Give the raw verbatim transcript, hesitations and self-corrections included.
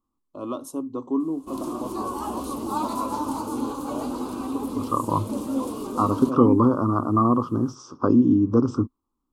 آه، لا ساب ده كله وفتح مطعم في مصر ومطعم أجنبية فاهم. ما شاء الله. على فكرة والله أنا أنا أعرف ناس حقيقي درست